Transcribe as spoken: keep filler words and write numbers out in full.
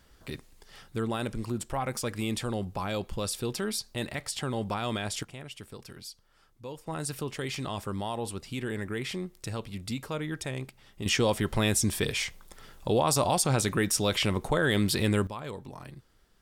Okay. Their lineup includes products like the internal BioPlus filters and external Biomaster canister filters. Both lines of filtration offer models with heater integration to help you declutter your tank and show off your plants and fish. Awaza also has a great selection of aquariums in their BioOrb line.